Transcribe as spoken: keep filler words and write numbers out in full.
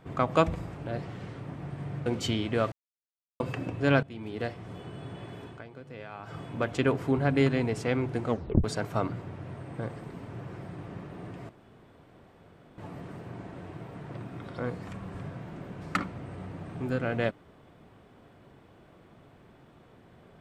cao cấp. Đấy, tường chỉ được rất là tỉ mỉ đây. Các anh có thể uh, bật chế độ Full hát đê lên để xem từng công đoạn của sản phẩm. Đấy. Đấy. Rất là đẹp.